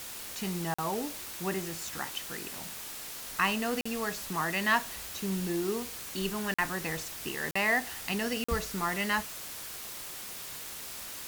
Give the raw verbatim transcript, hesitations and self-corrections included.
to know what is a stretch for you. I know that you are smart enough to move even whenever there's fear there. I know that you are smart enough